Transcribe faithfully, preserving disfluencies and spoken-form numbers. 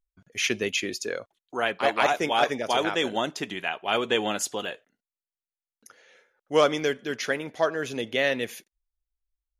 should they choose to. Right, but I, why, I think why, I think that's why would happen. They want to do that? Why would they want to split it? Well, I mean, they're they're training partners, and again, if